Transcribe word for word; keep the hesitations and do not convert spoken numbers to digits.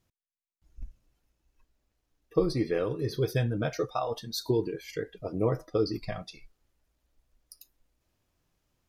Poseyville is within the Metropolitan School District of North Posey County.